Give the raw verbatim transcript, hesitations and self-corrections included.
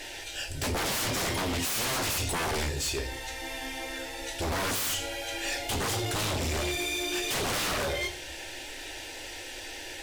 de comenzar su coherencia. Tu voz, tu voz cambia, tu voz